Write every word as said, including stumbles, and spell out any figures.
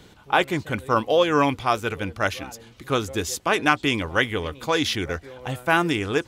I can confirm all your own positive impressions, because despite not being a regular clay shooter, I found the Ellipse